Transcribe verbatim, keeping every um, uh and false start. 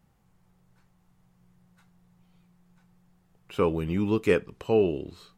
So when you look at the polls,